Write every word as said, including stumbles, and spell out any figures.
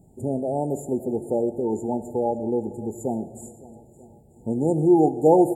Contend earnestly for the faith that was once for all delivered to the saints. And then he will go